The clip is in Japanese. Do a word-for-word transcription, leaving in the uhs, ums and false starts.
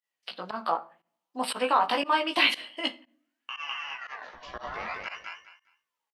けどなんか、もうそれが当たり前みたいで